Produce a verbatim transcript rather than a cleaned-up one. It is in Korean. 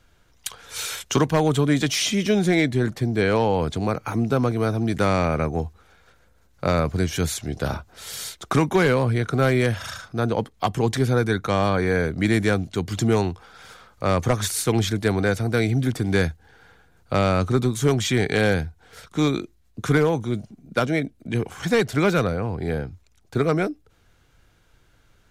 졸업하고 저도 이제 취준생이 될 텐데요. 정말 암담하기만 합니다라고 아, 보내주셨습니다. 그럴 거예요. 예, 그 나이에 난 어, 앞으로 어떻게 살아야 될까. 예, 미래에 대한 저 불투명 아, 불확실성실 때문에 상당히 힘들 텐데. 아, 그래도 소영 씨, 예, 그 그래요. 그 나중에 회사에 들어가잖아요. 예, 들어가면